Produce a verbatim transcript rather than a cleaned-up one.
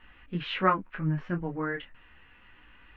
He shrunk from the simple word.